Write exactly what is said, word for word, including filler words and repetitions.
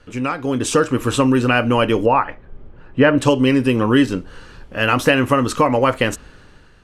You're not going to search me for some reason I have no idea why. You haven't told me anything, no reason. And I'm standing in front of his car. My wife can't.